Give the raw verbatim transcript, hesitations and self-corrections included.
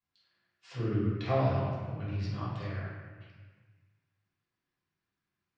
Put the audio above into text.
Through telehealth when he's not there.